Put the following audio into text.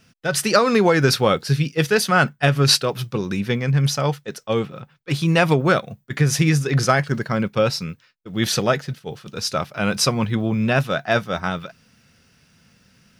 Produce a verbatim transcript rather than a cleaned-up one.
That's the only way this works. If he, if this man ever stops believing in himself, it's over. But he never will, because he's exactly the kind of person that we've selected for for this stuff, and it's someone who will never, ever have